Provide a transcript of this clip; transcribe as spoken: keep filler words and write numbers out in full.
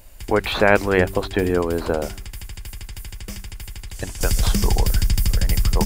which sadly F L Studio is uh, infamous for, for any pro